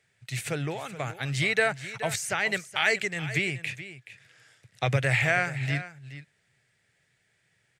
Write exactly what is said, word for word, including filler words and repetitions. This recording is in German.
die verloren waren, an jeder auf seinem eigenen Weg. Aber der Herr